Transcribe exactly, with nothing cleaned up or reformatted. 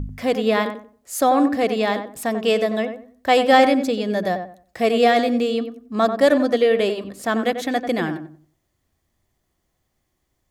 Gharial, zone gharial സങ്കേതങ്ങൾ കൈകാര്യം ചെയ്യുന്നത് ഘരിയാലിന്റെയും മഗ്ഗർ മുതലയുടെയും സംരക്ഷണത്തിനാണ്.